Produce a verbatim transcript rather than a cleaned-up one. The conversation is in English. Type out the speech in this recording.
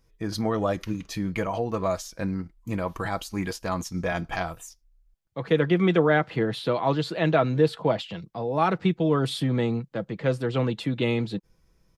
is more likely to get a hold of us and, you know, perhaps lead us down some bad paths. Okay, they're giving me the wrap here, so I'll just end on this question. A lot of people are assuming that because there's only two games,